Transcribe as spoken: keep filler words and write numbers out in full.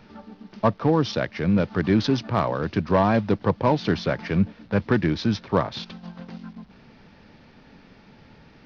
A core section that produces power to drive the propulsor section that produces thrust.